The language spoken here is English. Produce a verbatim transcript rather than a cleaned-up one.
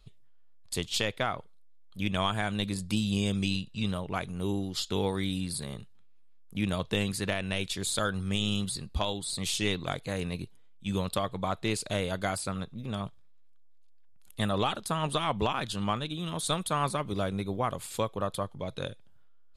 to check out. You know, I have niggas D M me, you know, like news stories and, you know, things of that nature, certain memes and posts and shit. Like, hey, nigga, you gonna talk about this? Hey, I got something, you know. And a lot of times I oblige them, my nigga. You know, sometimes I'll be like, nigga, why the fuck would I talk about that?